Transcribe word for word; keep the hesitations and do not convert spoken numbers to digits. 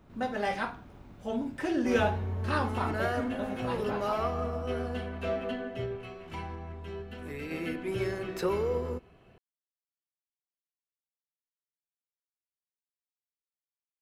ไม่เป็นไรครับผมขึ้นเรือข้ามฝั่งไปขึ้นรถไฟฟ้าดีกว่า